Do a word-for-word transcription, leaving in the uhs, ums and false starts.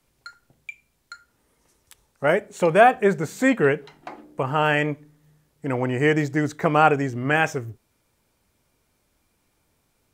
Right? So that is the secret behind, you know, when you hear these dudes come out of these massive